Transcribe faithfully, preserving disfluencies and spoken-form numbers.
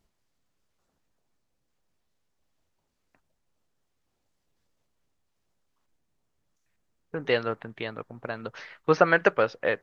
Te entiendo, te entiendo, comprendo. Justamente, pues, eh,